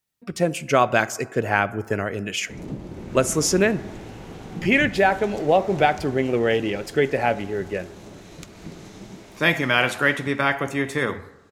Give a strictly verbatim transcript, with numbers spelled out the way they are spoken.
potential drawbacks it could have within our industry. Let's listen in. Peter Jackham, welcome back to Ringler Radio. It's great to have you here again. Thank you, Matt. It's great to be back with you too.